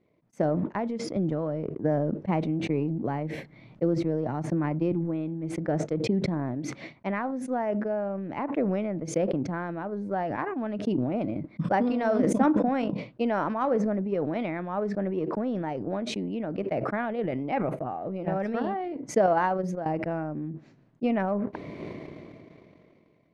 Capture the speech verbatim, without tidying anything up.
So I just enjoy the pageantry life. It was really awesome. I did win Miss Augusta two times. And I was like, um, after winning the second time, I was like, I don't want to keep winning. Like, you know, at some point, you know, I'm always going to be a winner. I'm always going to be a queen. Like, once you, you know, get that crown, it'll never fall. You know That's what I mean? Right. So I was like, um, you know,